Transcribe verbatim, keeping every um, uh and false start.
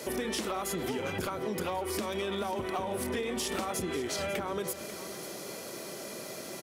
Auf den Straßen wir tranken drauf, sangen laut auf den Straßen. Ich kam ins